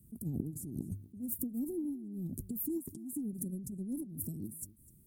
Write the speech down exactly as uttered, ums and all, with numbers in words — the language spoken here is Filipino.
That routine. With the weather warming up, it feels easier to get into the rhythm of things.